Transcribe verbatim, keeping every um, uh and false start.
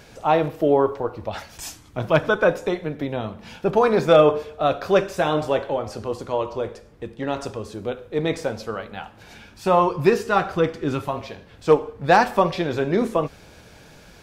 I am for porcupines. I'd like let that statement be known. The point is, though, uh, clicked sounds like, oh, I'm supposed to call it clicked. It, you're not supposed to, but it makes sense for right now. So this dot clicked is a function. So that function is a new function.